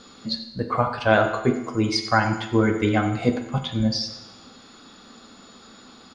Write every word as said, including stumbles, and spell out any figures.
The crocodile quickly sprang toward the young hippopotamus.